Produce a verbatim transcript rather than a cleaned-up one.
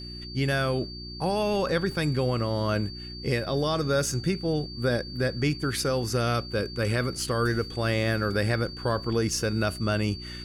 you know, all everything going on, and a lot of us and people that that beat themselves up that they haven't started a plan or they haven't properly set enough money